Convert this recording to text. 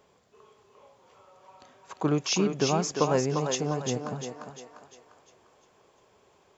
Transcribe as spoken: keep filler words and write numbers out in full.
включи два с половиной человека